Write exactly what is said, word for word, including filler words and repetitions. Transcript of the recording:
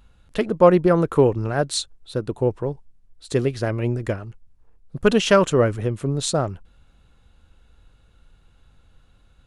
"Take the body beyond the cordon, lads," said the corporal, still examining the gun, "and put a shelter over him from the sun."